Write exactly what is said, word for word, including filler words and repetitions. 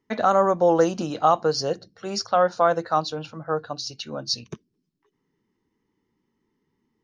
Right Honourable Lady opposite, please clarify the concerns from her constituency.